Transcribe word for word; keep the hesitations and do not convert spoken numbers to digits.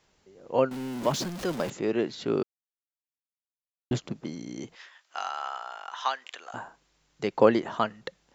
On Vasantham, my favorite show used to be uh Hunt lah. They call it Hunt.